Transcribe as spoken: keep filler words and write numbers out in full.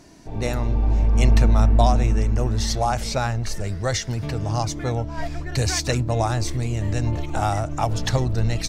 Down into my body, they noticed life signs. They rushed me to the hospital to stabilize me, and then uh, I was told the next